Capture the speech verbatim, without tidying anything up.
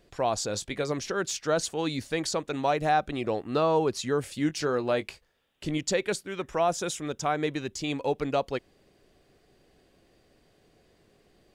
process? Because I'm sure it's stressful. You think something might happen. You don't know. It's your future. Like, can you take us through the process from the time maybe the team opened up like